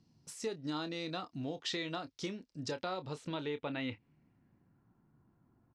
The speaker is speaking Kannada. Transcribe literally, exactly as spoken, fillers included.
स्य ಜ್ಞಾನೇನ ಮೋಕ್ಷೇಣ ಕಿಂ ಜಟಾಭಸ್ಮಲೇಪನೈಃ